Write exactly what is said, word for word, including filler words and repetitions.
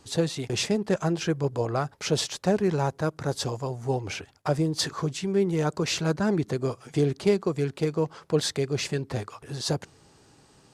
diecezji święty Andrzej Bobola przez cztery lata pracował w Łomży, a więc chodzimy niejako śladami tego wielkiego, wielkiego polskiego świętego.